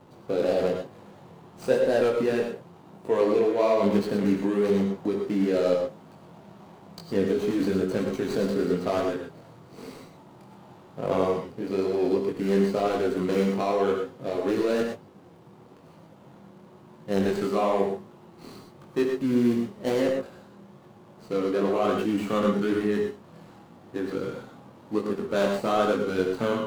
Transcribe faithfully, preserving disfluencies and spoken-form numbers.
But uh, set that up yet for a little while. I'm just going to be brewing with the, uh, yeah, just using the temperature sensors and time it. Um, here's a little look at the inside. There's a main power uh, relay. And this is all fifty amp. So we've got a lot of juice running through here. Here's a look at the back side of the tongue.